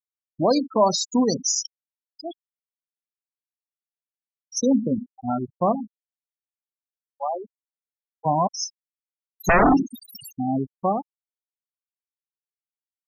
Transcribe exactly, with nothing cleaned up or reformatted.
y cos two x. Okay. Same thing, alpha y cos two alpha